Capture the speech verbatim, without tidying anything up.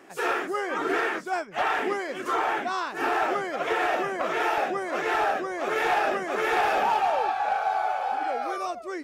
win, seven, win, nine, win, win, win, win, win, win. Here we go, win on three.